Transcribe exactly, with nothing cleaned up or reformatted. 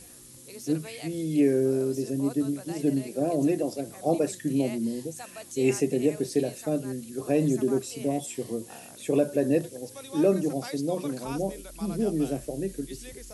Depuis euh, les années deux mille dix deux mille vingt, on est dans un grand basculement du monde, et c'est-à-dire que c'est la fin du, du règne de l'Occident sur, euh, sur la planète. L'homme du renseignement, généralement, est toujours mieux informé que le décideur.